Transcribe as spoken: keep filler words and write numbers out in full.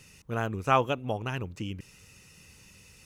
เวลาหนูเศร้าก็มองหน้าขนมจีน